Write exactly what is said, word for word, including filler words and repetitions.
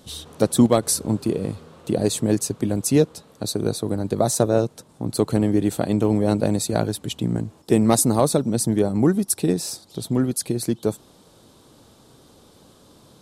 der Zuwachs und die, die Eisschmelze bilanziert, also der sogenannte Wasserwert. Und so können wir die Veränderung während eines Jahres bestimmen. Den Massenhaushalt messen wir am Mullwitz-Käse. Das Mullwitz-Käse liegt auf